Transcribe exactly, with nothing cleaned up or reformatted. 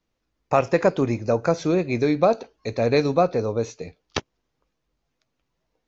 Partekaturik daukazue gidoi bat eta eredu bat edo beste.